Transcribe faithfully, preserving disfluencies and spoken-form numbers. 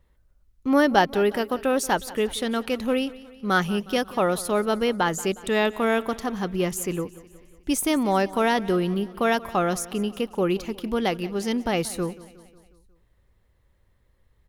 মই বাতৰি কাকতৰ ছাবস্ক্ৰিপশ্যনকে ধৰি মাহেকীয়া খৰচৰ বাবে বাজেট তৈয়াৰ কৰাৰ কথা ভাবি আছিলো, পিছে মই কৰা দৈনিক কৰা খৰচখিনিকে কৰি থাকিব লাগিব যেন পাইছোঁ।